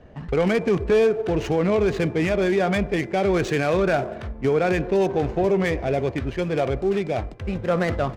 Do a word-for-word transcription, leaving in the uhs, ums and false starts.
¿Promete usted, por su honor, desempeñar debidamente el cargo de senadora y obrar en todo conforme a la Constitución de la República? Sí, prometo.